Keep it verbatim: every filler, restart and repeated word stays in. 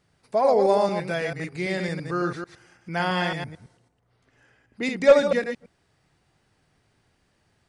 Follow along today, begin in verse nine. Be diligent